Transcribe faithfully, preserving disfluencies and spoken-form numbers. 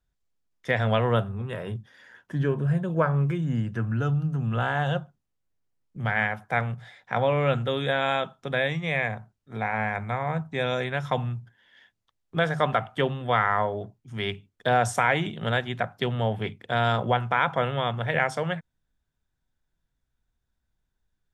Cái thằng Valorant cũng vậy. Tôi vô tôi thấy nó quăng cái gì tùm lum tùm la hết. Mà thằng thằng Valorant tôi ờ, tôi để ý nha, là nó chơi nó không, nó sẽ không tập trung vào việc uh, sấy, mà nó chỉ tập trung vào việc uh, one tap thôi, đúng không? Tôi thấy đa số mấy